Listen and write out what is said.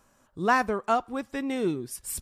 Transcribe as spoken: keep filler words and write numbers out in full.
Lather up with the news.